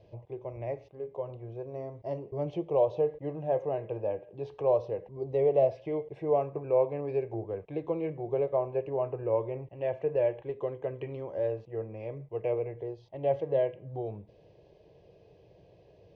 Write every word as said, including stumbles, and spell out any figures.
Click on next, click on username, and once you cross it, you don't have to enter that, just cross it. They will ask you if you want to log in with your Google. Click on your Google account that you want to log in, and after that click on continue as your name, whatever it is, and after that boom,